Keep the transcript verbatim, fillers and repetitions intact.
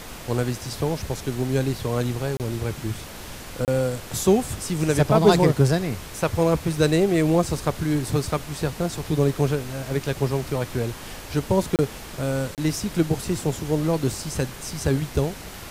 en investissement, je pense qu'il vaut mieux aller sur un livret ou un livret plus. Euh, sauf si vous n'avez pas besoin. Ça prendra quelques années. Ça prendra plus d'années, mais au moins ça sera plus, ça sera plus certain, surtout dans les congé- avec la conjoncture actuelle. Je pense que euh, les cycles boursiers sont souvent de l'ordre de six à huit ans.